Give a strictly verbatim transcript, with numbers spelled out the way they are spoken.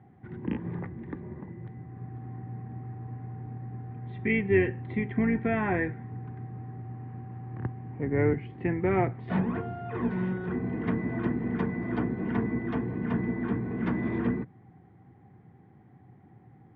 Speed's at two twenty-five. There goes ten bucks.